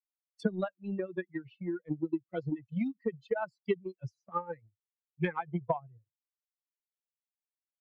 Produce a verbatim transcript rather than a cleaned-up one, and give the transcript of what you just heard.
to let me know that you're here and really present. If you could just give me a sign, then I'd be bought in.